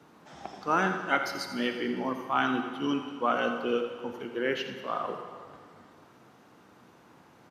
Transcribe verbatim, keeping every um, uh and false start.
Client access may be more finely tuned via the configuration file.